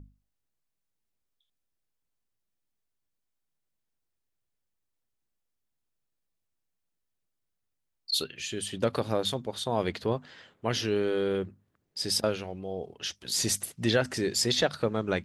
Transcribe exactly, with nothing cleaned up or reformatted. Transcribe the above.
Ça, Je suis d'accord à cent pour cent avec toi. Moi, je, c'est ça, genre, mon, je- c'est déjà que c'est c'est cher quand même, la